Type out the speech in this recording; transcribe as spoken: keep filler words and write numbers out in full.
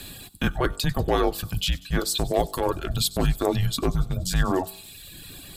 It might take a while for the G P S to lock on and display values other than zero.